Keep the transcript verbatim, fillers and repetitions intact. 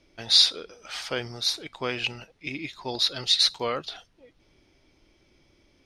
Einstein's famous equation E equals mc squared.